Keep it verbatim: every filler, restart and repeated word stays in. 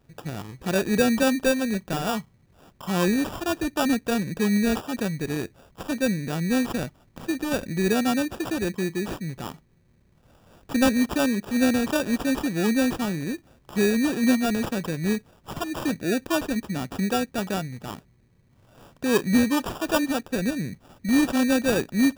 저요. 바로 이런 점 때문일까요? 거의 사라질 뻔했던 동네 서점들이 최근 몇 년 새 크게 늘어나는 추세를 보이고 있습니다. 지난 이천구 년에서 이천십오 년 사이 개인이 운영하는 서점이 삼십오 퍼센트나 증가했다고 합니다. 또 미국 서점협회는 미 전역의 이